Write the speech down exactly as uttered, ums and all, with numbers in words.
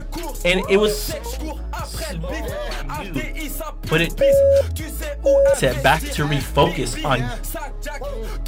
and it was but it set back to refocus on